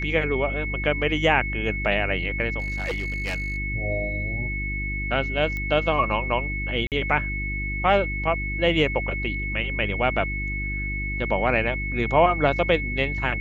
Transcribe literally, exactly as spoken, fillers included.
พี่ก็รู้ว่าเออมันก็ไม่ได้ยากเกินไปอะไรอย่างเงี้ยก็เลยสงสัยอยู่เหมือนกันอ๋อแล้วแล้วแล้วต้องน้องน้องไอ้นี่ปะเพราะเพราะได้เรียนปกติไหมหมายถึงว่าแบบจะบอกว่าอะไรนะหรือเพราะว่าเราต้องเป็นเน้นทาง